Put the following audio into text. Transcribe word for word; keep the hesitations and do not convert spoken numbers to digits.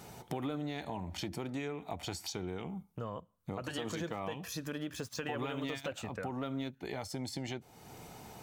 Podle mě on přitvrdil a přestřelil. No. Jo, a teď jakože teď přitvrdí, přestřelí a bude mu to stačit. A podle mě, já si myslím, že